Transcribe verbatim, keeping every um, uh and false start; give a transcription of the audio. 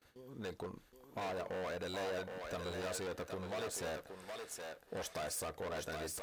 niin kuin A ja O edelleen ja tällaisia asioita, kun valitsee ostaessaan koneita, niin